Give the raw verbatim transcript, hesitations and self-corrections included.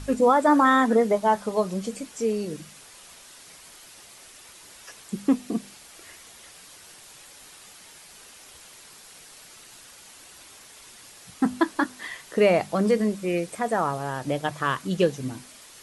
그 좋아하잖아. 그래서 내가 그거 눈치챘지. 그래, 언제든지 찾아와라. 내가 다 이겨주마.